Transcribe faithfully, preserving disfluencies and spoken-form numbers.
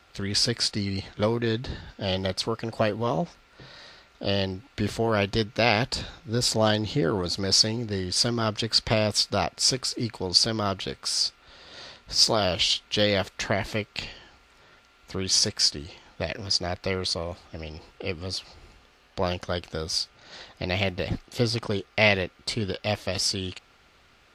three sixty loaded, and that's working quite well. And before I did that, this line here was missing, the SimObjects paths dot six equals SimObjects slash J F traffic three sixty. That was not there, so I mean it was blank like this, and I had to physically add it to the F S C